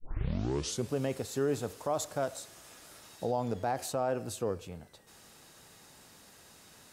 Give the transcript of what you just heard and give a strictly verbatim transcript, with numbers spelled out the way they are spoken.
Simply make a series of cross cuts along the back side of the storage unit.